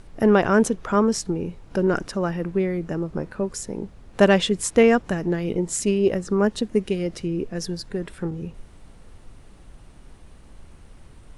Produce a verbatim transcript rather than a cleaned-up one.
and my aunts had promised me, though not till I had wearied them of my coaxing, that I should stay up that night and see as much of the gaiety as was good for me.